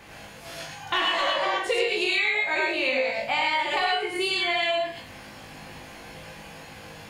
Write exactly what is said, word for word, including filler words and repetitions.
To here or here? And I can't wait to see them.